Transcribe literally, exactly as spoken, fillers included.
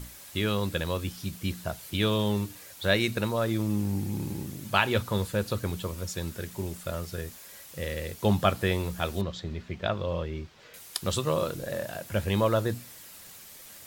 tenemos digitización, o sea, ahí tenemos ahí un, varios conceptos que muchas veces se entrecruzan, se eh, comparten algunos significados y nosotros eh, preferimos hablar de